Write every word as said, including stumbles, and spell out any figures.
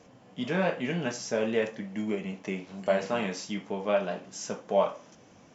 you don't you don't necessarily have to do anything but as long as you provide like support